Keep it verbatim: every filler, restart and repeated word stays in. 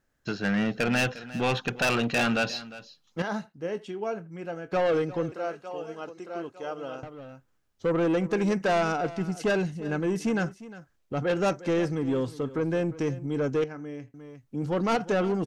Entonces, en internet, ¿vos qué tal? ¿En qué andas? Ah, de hecho, igual, mira, me acabo de encontrar con un artículo que habla sobre la inteligencia artificial en la medicina. La verdad que es medio sorprendente. Mira, déjame informarte algunos